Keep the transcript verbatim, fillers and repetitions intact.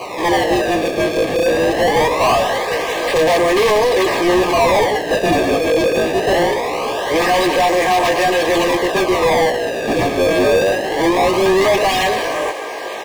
So when we knew it's your model, we know exactly how much energy we need to do. We measure in real time.